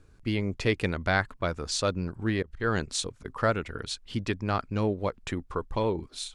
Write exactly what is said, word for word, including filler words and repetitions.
Being taken aback by the sudden reappearance of the creditors, he did not know what to propose.